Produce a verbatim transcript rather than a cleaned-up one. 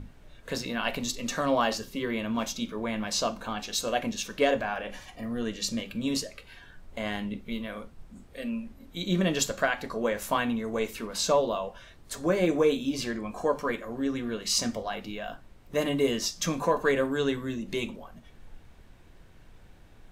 because, you know, I can just internalize the theory in a much deeper way in my subconscious so that I can just forget about it and really just make music. And, you know, and even in just a practical way of finding your way through a solo, it's way, way easier to incorporate a really, really simple idea than it is to incorporate a really, really big one.